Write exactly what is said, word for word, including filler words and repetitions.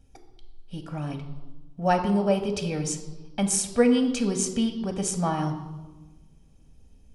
he cried, wiping away the tears and springing to his feet with a smile.